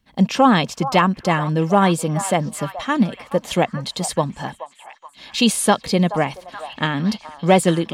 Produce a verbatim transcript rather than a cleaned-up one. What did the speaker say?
and tried to damp down the rising sense of panic that threatened to swamp her. She sucked in a breath and, resolutely